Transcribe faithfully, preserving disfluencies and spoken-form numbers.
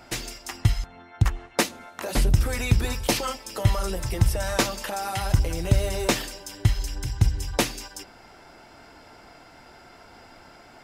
That's a pretty big trunk on my Lincoln Town car, ain't it?